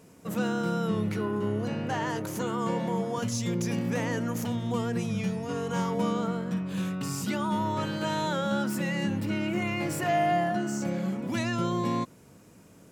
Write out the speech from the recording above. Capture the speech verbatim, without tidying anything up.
Going back from what you did then, from what you and I were, 'cause your love's in pieces.